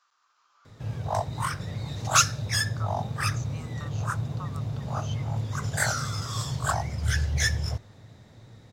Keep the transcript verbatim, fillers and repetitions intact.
Цвета желтого тоже.